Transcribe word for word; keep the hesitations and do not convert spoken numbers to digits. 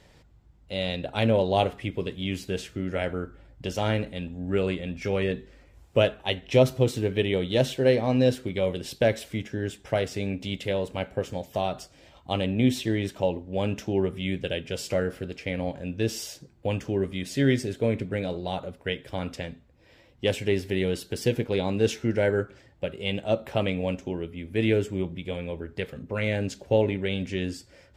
And I know a lot of people that use this screwdriver design and really enjoy it. But I just posted a video yesterday on this. We go over the specs, features, pricing, details, my personal thoughts on a new series called One Tool Review that I just started for the channel. And this One Tool Review series is going to bring a lot of great content. Yesterday's video is specifically on this screwdriver, but in upcoming One Tool Review videos, we will be going over different brands, quality ranges,